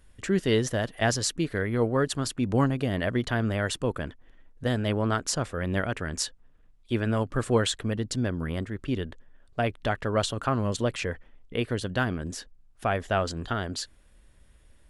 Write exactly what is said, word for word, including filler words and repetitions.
The truth is that, as a speaker, your words must be born again every time they are spoken. Then they will not suffer in their utterance, even though perforce committed to memory and repeated, like Doctor Russell Conwell's lecture, Acres of Diamonds, five thousand times.